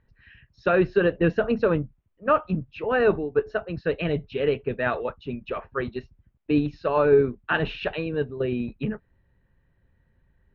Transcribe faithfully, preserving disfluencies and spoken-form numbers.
so sort of, there's something so, in, not enjoyable, but something so energetic about watching Joffrey just be so unashamedly, you know,